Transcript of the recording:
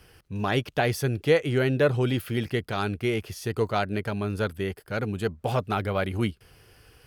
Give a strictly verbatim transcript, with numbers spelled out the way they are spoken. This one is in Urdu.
مائیک ٹائسن کے ایونڈر ہولی فیلڈ کے کان کے ایک حصے کو کاٹنے کا منظر دیکھ کر مجھے بہت ناگواری ہوئی۔